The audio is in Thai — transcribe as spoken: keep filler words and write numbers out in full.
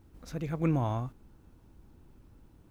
สวัสดีครับคุณหมอ